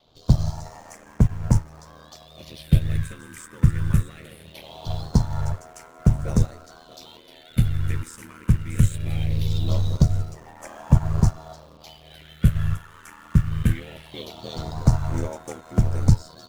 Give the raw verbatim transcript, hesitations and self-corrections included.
I just felt like telling the story of my life. Felt like maybe somebody could be inspired. We all feel pain. We all go through things.